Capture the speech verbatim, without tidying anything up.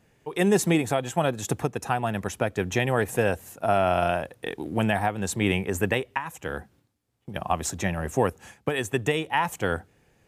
In this meeting, so I just wanted just to put the timeline in perspective. January fifth, uh, when they're having this meeting, is the day after, you know, obviously January fourth, but is the day after